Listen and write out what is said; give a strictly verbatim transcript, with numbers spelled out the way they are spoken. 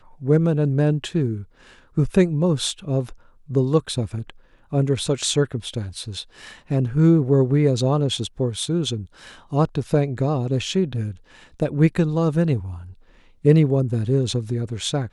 women and men too, who think most of the looks of it under such circumstances, and who, were we as honest as poor Susan, ought to thank God, as she did, that we can love anyone, anyone that is of the other sex.